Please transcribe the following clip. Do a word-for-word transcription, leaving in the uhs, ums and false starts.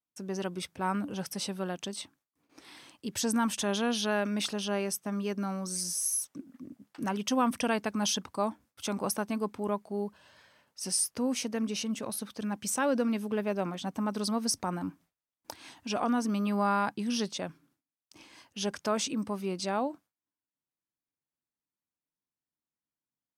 sobie zrobić plan, że chcę się wyleczyć. I przyznam szczerze, że myślę, że jestem jedną z... Naliczyłam wczoraj tak na szybko, w ciągu ostatniego pół roku ze stu siedemdziesięciu osób, które napisały do mnie w ogóle wiadomość na temat rozmowy z Panem, że ona zmieniła ich życie. Że ktoś im powiedział,